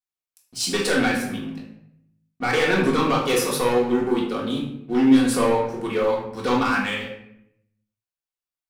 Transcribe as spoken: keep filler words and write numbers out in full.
십일 절 말씀입니다. 마리아는 무덤 밖에 서서 울고 있더니 울면서 구부려 무덤 안을